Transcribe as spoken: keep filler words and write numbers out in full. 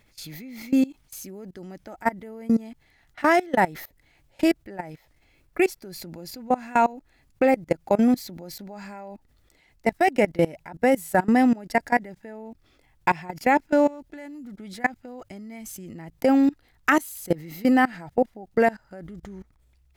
Tsi vivi siwo dometɔ aɖewoe nye Highlife, Hiplife, kristosubɔsubɔhawo kple dekɔnu subɔsubɔhawo. Teƒe geɖe abe zame modzakaɖeƒewo, ahadzraƒewo kple nuɖuɖudzraƒewo ene si nàte ŋu ase vivi na haƒoƒo kple ʋeɖuɖu.